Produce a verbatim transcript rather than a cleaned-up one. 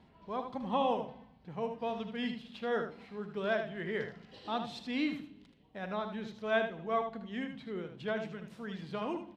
Welcome home to Hope on the Beach Church. We're glad you're here. I'm Steve, and I'm just glad to welcome you to a judgment-free zone.